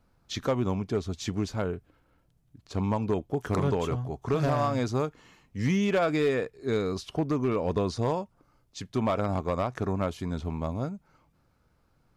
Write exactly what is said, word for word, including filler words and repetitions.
집값이 너무 뛰어서 집을 살 전망도 없고 결혼도 그렇죠. 어렵고 그런 네. 상황에서 유일하게 소득을 얻어서 집도 마련하거나 결혼할 수 있는 전망은